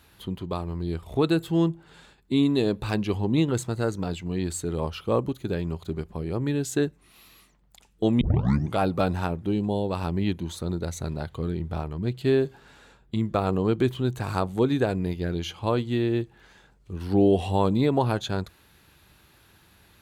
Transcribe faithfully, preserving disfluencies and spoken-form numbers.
تون تو برنامه خودتون. این پنجاهمین قسمت از مجموعه سر آشکار بود که در این نقطه به پایان میرسه. امیدوارم قلباً هر دوی ما و همه دوستان دست اندرکار این برنامه که این برنامه بتونه تحولی در نگرش‌های روحانی ما هرچند